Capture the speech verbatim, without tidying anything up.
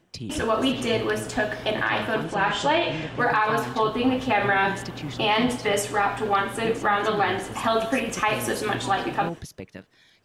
So what we did was took an iPhone flashlight where I was holding the camera and this wrapped once around the lens, held pretty tight so as much light could come. Perspective.